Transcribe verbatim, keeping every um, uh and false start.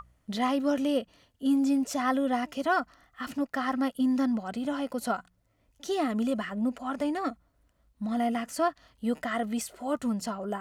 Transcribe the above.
ड्राइभरले इन्जिन चालु राखेर आफ्नो कारमा इन्धन भरिरहेको छ। के हामीले भाग्नु पर्दैन? मलाई लाग्छ यो कार विस्फोट हुन्छ होला।